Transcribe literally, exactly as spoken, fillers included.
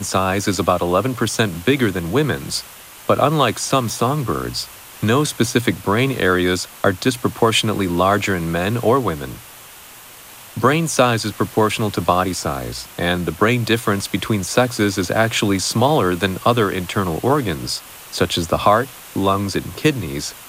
size is about eleven percent bigger than women's, but unlike some songbirds, no specific brain areas are disproportionately larger in men or women. Brain size is proportional to body size, and the brain difference between sexes is actually smaller than other internal organs, such as the heart, lungs, and kidneys,